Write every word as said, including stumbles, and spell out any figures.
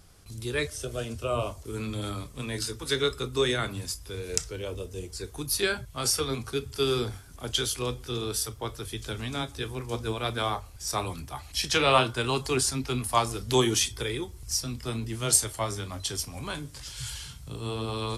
direct se va intra în, în execuție. Cred că doi ani este perioada de execuție, astfel încât acest lot să poată fi terminat. E vorba de Oradea Salonta. Și celelalte loturi sunt în fază doi și trei, sunt în diverse faze în acest moment.